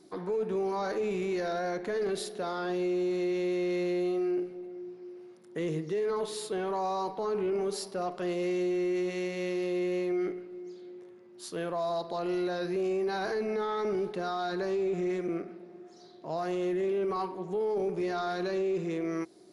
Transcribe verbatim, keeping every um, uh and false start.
نعبد وإياك نستعين اهدنا الصراط المستقيم صراط الذين أنعمت عليهم غير المغضوب عليهم